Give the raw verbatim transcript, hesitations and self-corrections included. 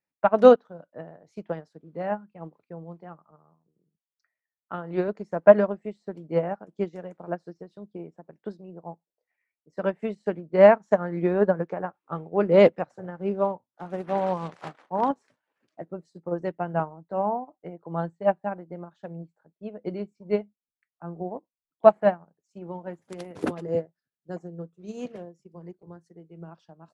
par d'autres, heu, citoyens solidaires qui ont qui ont monté un un un lieu qui s'appelle le refuge solidaire, qui est géré par l'association qui s'appelle Tous Migrants. Et ce refuge solidaire, c'est un lieu dans lequel, en gros, les personnes arrivant arrivant en en France, elles peuvent se poser pendant un temps et commencer à faire les démarches administratives et décider, en gros, quoi faire. S'ils vont rester vont aller dans une autre ville, heu, s'ils vont aller commencer les démarches à Marseille